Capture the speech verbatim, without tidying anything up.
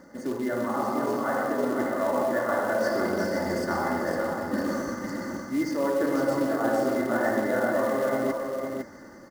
sowie am Asienmarkt der Gebrauch der Alltagsgegenstände sammeln werden. Wie sollte man sich also über ein Jahr